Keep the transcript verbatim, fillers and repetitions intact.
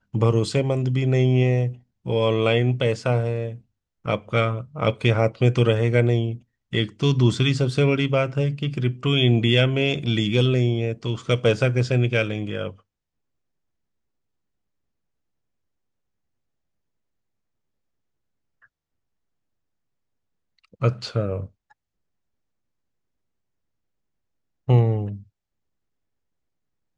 भरोसेमंद भी नहीं है। वो ऑनलाइन पैसा है आपका, आपके हाथ में तो रहेगा नहीं। एक तो दूसरी सबसे बड़ी बात है कि क्रिप्टो इंडिया में लीगल नहीं है, तो उसका पैसा कैसे निकालेंगे आप? अच्छा। हम्म।